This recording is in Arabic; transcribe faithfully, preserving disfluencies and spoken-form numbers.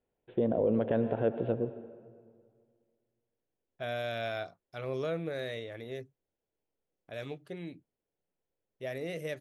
فين أول مكان أنت حابب تسافره؟ آه انا والله ما يعني ايه، انا ممكن يعني ايه هي